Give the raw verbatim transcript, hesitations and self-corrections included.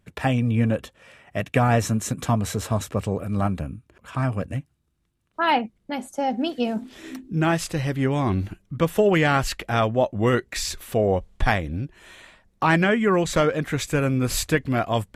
pain unit at Guy's and St Thomas's Hospital in London. Hi, Whitney. Hi, nice to meet you. Nice to have you on. Before we ask uh, what works for pain, I know you're also interested in the stigma of